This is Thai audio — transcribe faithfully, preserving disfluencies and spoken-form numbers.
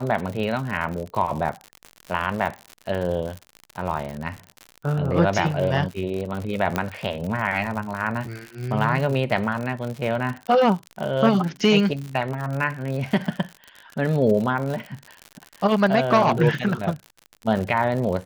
แบบบางทีต้องหาหมูกรอบแบบร้านแบบ เออ อร่อยอะนะ เออบางทีก็ก็แบจริบงเออบานะงทีบางทีแบบมันแข็งมากเลยนะบางร้านนะอืบางร้านก็มมีแต่มันนะคุณเชลนะ เออเออเออจริให้งกินแต่มันนะนี่ มันหมูมันเลย เออ มัเอนไม่กรออบเลดูยเป็นแบบเหมือนกลายเป็นหมู